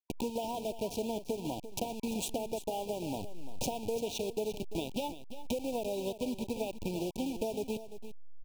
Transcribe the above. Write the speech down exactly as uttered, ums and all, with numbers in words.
Kulla halakasına oturma. Sen bir üstada bağlanma. Sen böyle şeylere gitme. Ya geliver evladım, gidiversin dedim. Böyle bir